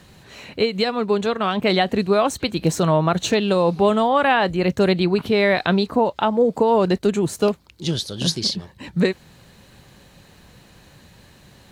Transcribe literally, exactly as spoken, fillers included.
E diamo il buongiorno anche agli altri due ospiti, che sono Marcello Bonora, direttore di WeCare Amico Amuco, ho detto giusto? Giusto, giustissimo. Beh.